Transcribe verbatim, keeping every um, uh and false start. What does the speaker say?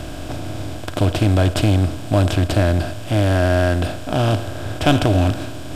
go team by team, one through ten, and uh, ten to one.